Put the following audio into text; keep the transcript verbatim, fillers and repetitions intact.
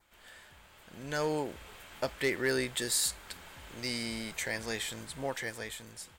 No update really, just the translations, more translations.